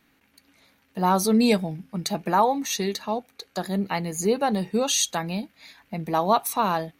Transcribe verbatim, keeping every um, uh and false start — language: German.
Blasonierung: Unter blauem Schildhaupt, darin eine silberne Hirschstange, ein blauer Pfahl.